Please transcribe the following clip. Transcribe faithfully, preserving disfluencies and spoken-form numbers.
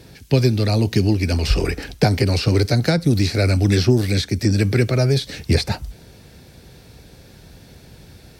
poden donar el que vulguin amb el sobre. Tanquen el sobre tancat i ho deixaran amb unes urnes que tindrem preparades i ja està.